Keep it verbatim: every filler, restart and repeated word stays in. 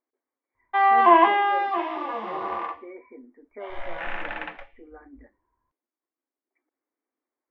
Henderson went to the station to tell her he went to London.